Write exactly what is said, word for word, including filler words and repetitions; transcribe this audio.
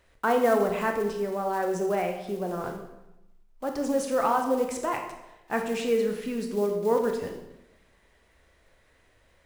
"I know what happened here while I was away," he went on. "What does Mister Osmond expect, after she has refused Lord Warburton?"